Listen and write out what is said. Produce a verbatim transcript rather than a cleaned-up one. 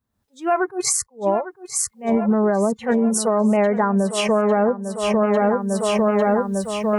Did you ever go to school? Did you ever go to school? Marilla turning the sorrel mare down the shore road, the shore road, the shore road, the shore road.